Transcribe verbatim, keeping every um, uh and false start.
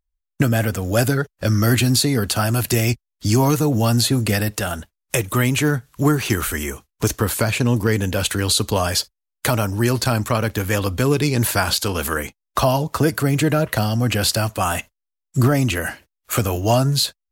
No matter the weather, emergency, or time of day, you're the ones who get it done. At Grainger, we're here for you with professional-grade industrial supplies. Count on real-time product availability and fast delivery. Call, click Grainger dot com, or just stop by. Grainger, for the ones